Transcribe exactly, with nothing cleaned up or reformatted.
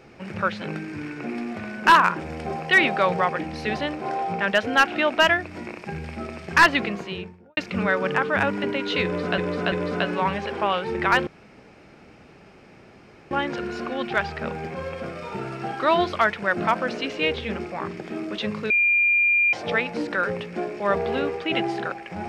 person. Ah! There you go, Robert and Susan. Now doesn't that feel better? As you can see, boys can wear whatever outfit they choose, as, as, as long as it follows the guidelines of the school dress code. Girls are to wear proper C C H uniform, which includes a straight skirt or a blue pleated skirt.